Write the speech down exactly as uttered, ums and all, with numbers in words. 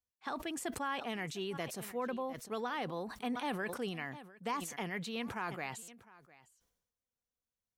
helping supply energy that's affordable, reliable, and ever cleaner. That's Energy in Progress.